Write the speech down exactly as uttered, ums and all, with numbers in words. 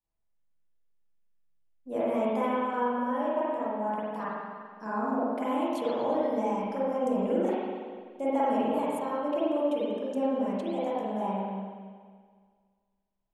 Dạo này tao ờ, mới bắt đầu vào thực tập ở một cái chỗ là cơ quan nhà nước á. Nên tao nghĩ là so với cái môi trường tư nhân mà trước đây tao từng làm